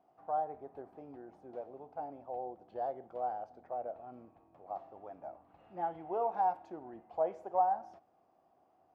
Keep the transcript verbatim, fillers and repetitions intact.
try to get their fingers through that little tiny hole with the jagged glass to try to unlock the window. Now you will have to replace the glass.